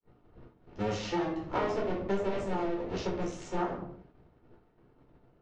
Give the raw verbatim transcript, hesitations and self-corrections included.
This should also be business mode. It should be slow.